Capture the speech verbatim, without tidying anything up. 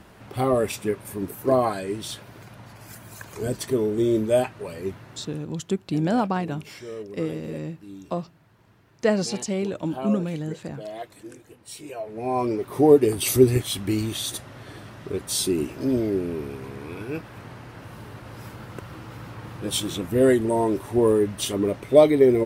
power strip from Fry's. That's going to lean that way. Vores dygtige medarbejdere. Øh, og der er der så tale om unormal adfærd. You can see how long the cord is for this beast. Let's see. Mm. This is a very long cord, so I'm going to plug it in